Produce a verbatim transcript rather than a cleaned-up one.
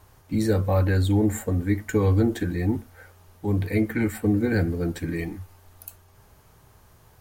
Dieser war der Sohn von Victor Rintelen und Enkel von Wilhelm Rintelen.